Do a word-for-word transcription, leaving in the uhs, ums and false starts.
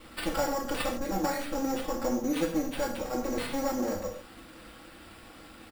చక్రవర్తి సభ్యులు మహేశ్వర నియోజకవర్గం BJP incharge అద్దెల Sriram Yadav.